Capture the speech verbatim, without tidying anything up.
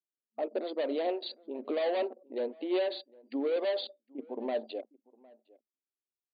Altres variants inclouen llenties, jueves i formatge.